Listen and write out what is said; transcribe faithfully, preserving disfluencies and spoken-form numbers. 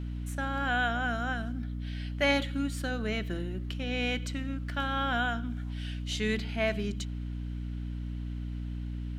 Son, that whosoever cared to come should have it